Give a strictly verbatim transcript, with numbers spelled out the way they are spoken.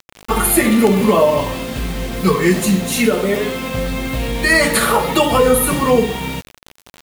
학생 이놈들아, 너의 진실함에 내 감동하였으므로